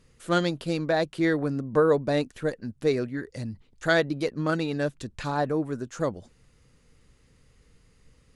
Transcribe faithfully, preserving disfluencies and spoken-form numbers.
Fleming came back here when the Borough Bank threatened failure and tried to get money enough to tide over the trouble.